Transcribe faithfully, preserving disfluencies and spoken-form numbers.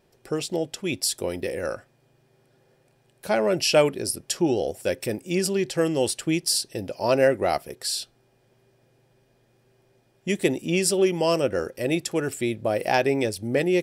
Personal tweets going to air. Chiron Shout is the tool that can easily turn those tweets into on-air graphics. You can easily monitor any Twitter feed by adding as many